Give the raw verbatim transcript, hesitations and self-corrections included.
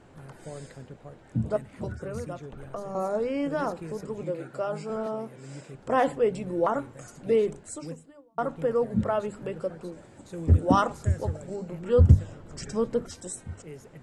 Da potrebe da... A, i da, to drugo da ви кажа, правихме един warp, не, всъщност не warp, едно го правихме като warp, ако го одобрят, в четвъртък ще